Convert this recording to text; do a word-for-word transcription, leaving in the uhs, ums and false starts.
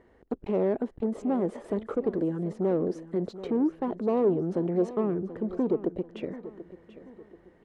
A pair of pince-nez sat crookedly on his nose, and two fat volumes under his arm completed the picture.